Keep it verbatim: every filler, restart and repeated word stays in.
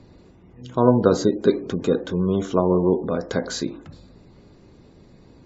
How long does it take to get to Mayflower Road by taxi?